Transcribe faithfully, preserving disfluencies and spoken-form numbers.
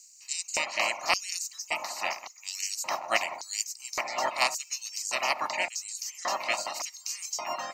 A T G Polyester Ink Set. Polyester printing creates even more possibilities and opportunities for your business to grow.